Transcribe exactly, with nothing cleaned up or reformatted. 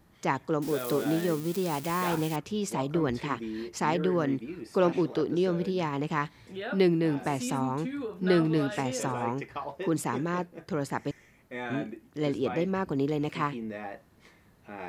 จากกรมอุตุนิยมวิทยาได้นะคะที่สายด่วนค่ะสายด่วนกรมอุตุนิยมวิทยานะคะหนึ่งหนึ่งแปดสอง หนึ่งหนึ่งแปดสองคุณสามารถโทรศัพท์ไปรายละเอียดได้มากกว่านี้เลยนะคะ